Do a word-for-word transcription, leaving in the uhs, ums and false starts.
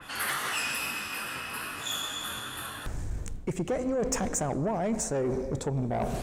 If you get your attacks out wide, so we're talking about